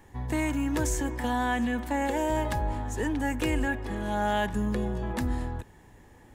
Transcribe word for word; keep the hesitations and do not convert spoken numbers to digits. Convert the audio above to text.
तेरी मुस्कान पे जिंदगी लुटा दूं।